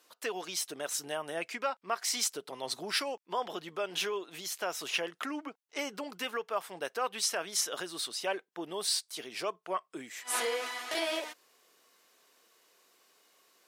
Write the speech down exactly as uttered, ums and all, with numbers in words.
terroriste mercenaire né à Cuba, marxiste tendance Groucho, membre du Banjo Vista Social Club et donc développeur fondateur du service réseau social ponos tiret job point e u.